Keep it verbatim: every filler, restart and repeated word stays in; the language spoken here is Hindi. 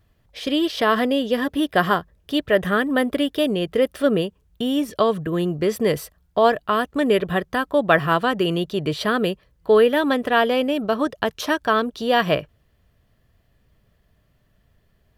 श्री शाह ने यह भी कहा कि प्रधानमंत्री के नेतृत्व में ईज़ ऑफ़ डूइंग बिज़नेस और आत्मनिर्भरता को बढ़ावा देने की दिशा में कोयला मंत्रालय ने बहुत अच्छा काम किया है।